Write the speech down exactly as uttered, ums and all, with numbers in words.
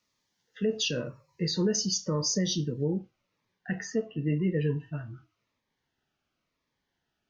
Fletcher et son assistant Sajid Rowe acceptent d'aider la jeune femme.